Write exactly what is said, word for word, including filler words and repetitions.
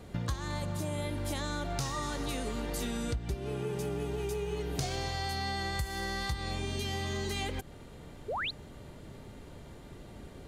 I can count on you to be there.